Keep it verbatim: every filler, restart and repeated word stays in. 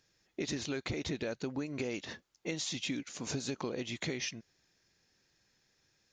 It is located at the Wingate Institute for Physical Education.